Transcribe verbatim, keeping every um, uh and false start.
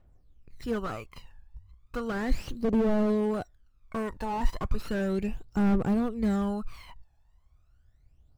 feel like the last video, or the last episode, um, I don't know